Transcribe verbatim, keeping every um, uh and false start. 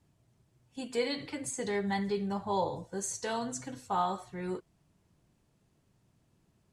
He didn't consider mending the hole, the stones could fall through.